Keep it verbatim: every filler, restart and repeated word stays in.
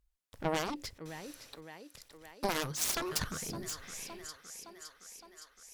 Right? Right? Right? Right? Now, sometimes, sometimes, sometimes, sometimes, sometimes.